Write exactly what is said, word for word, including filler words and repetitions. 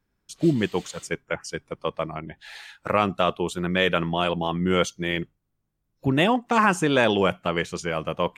kummitukset sitten, sitten tota noin, niin rantautuu sinne meidän maailmaan myös, niin kun ne on vähän silleen luettavissa sieltä, että okei,